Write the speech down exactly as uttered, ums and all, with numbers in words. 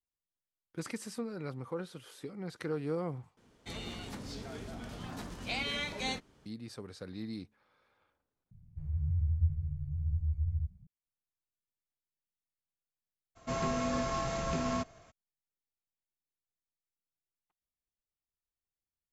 Pues que esta es una de las mejores soluciones, creo yo. Ir y sobresalir y...